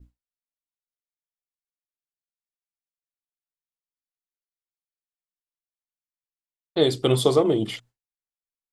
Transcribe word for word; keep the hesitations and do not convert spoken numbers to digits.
É, esperançosamente.